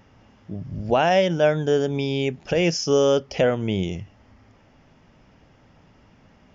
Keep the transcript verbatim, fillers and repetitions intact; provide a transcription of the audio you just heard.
Why learned me? Please tell me.